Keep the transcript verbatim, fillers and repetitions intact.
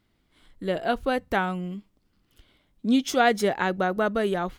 le eƒe ta ŋu. Nyitsua dze agbagba be yeaƒo